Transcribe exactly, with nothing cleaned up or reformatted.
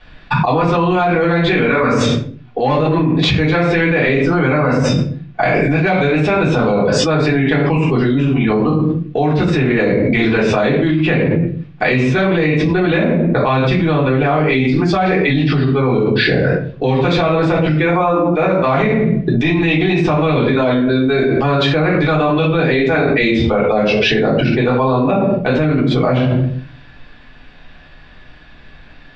Ama sen onu her öğrenciye veremezsin. O adamın çıkacağı seviyede eğitime veremezsin. Yani ne kadar denesen de sen veremezsin. Abi senin ülken koskoca yüz milyonlu orta seviye gelire sahip bir ülke. Yani eskiden bile eğitimde bile, antik Yunan'da bile abi eğitimi sadece elli çocuklar oluyormuş yani. Orta çağda mesela Türkiye'de falan da dahil dinle ilgili insanlar oluyor. Din alimlerinde falan çıkarak din adamlarını eğiten eğitimler daha çok şeyler. Türkiye'de falan da. Yani tabii